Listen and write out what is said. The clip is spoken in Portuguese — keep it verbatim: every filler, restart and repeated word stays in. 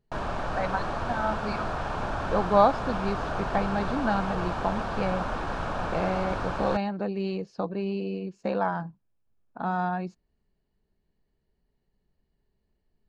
Tá imaginando. E eu, eu gosto disso, ficar imaginando ali como que é. É, eu tô lendo ali sobre, sei lá, a